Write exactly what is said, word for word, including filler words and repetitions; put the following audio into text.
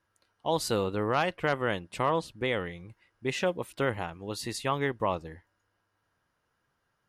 Also, the Right Reverend Charles Baring, Bishop of Durham, was his younger brother.